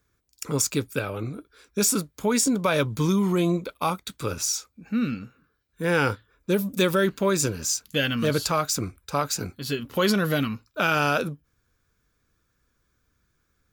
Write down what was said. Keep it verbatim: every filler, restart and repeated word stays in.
I'll skip that one. This is poisoned by a blue-ringed octopus. Hmm. Yeah. They're they're very poisonous. Venomous. They have a toxin. Toxin. Is it poison or venom? Uh,